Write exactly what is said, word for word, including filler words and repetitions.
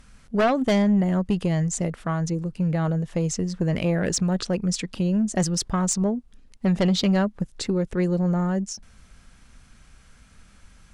"Well, then, now begin," said Phronsie, looking down on the faces with an air as much like Mister King's as was possible, and finishing up with two or three little nods.